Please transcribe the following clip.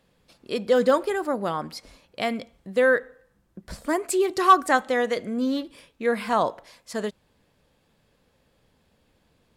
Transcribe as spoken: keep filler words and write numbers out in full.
It, don't get overwhelmed. And there are plenty of dogs out there that need your help. So there's